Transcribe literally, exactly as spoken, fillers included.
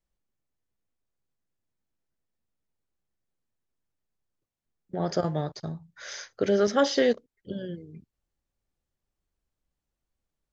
맞아, 맞아. 그래서 사실, 음,